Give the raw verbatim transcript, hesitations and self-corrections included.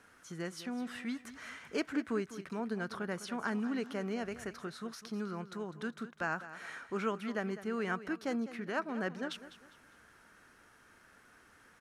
fuite, et plus poétiquement de notre relation à nous les Canets avec cette ressource qui nous entoure de toutes parts. Aujourd'hui, la météo est un peu caniculaire, on a bien